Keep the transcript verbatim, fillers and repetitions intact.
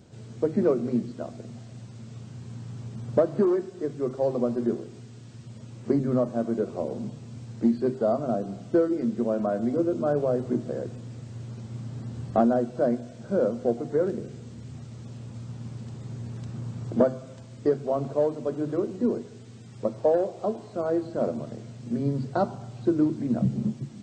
But you know it means nothing. But do it if you're called upon to do it. We do not have it at home. We sit down and I thoroughly enjoy my meal that my wife prepared. And I thank her for preparing it. But if one calls upon you to do it, do it. But all outside ceremony means absolutely nothing.